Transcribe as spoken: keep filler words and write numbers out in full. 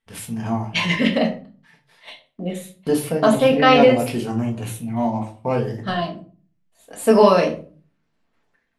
ですね。はい。です。実際あ、正にお知りに解です。なるわけじゃないんですね。あ、はい。はい。すすごい。